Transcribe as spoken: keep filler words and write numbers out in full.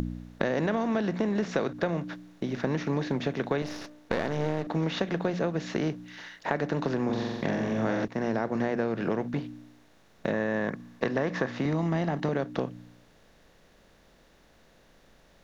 آه، انما هما الاتنين لسه قدامهم يفنشوا الموسم بشكل كويس، يعني يكون مش شكل كويس قوي بس ايه، حاجه تنقذ الموسم. يعني هو الاتنين هيلعبوا نهائي دوري الاوروبي، آه، اللي هيكسب فيهم هيلعب دوري ابطال.